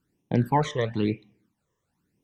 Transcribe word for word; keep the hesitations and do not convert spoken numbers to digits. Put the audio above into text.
Unfortunately